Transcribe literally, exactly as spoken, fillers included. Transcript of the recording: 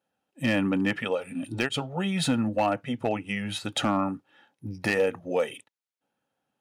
and manipulating it. There's a reason why people use the term dead weight.